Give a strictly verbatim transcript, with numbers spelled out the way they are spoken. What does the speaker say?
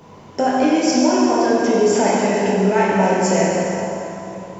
but it is more important to decide to have the right mindset